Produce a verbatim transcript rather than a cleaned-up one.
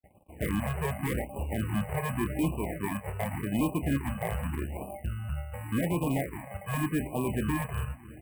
The macroeconomic and competitive interest rates are significant advantages. Nevertheless, limited eligibility